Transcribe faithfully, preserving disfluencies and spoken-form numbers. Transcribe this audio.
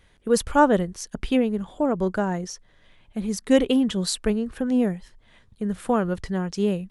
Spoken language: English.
It was Providence appearing in horrible guise, and his good angel springing from the earth in the form of Thénardier.